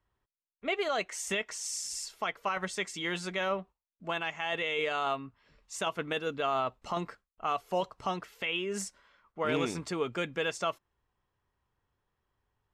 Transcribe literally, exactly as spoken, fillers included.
maybe like six, like five or six years ago, when I had a um, self-admitted uh, punk, uh, folk punk phase, where mm. I listened to a good bit of stuff.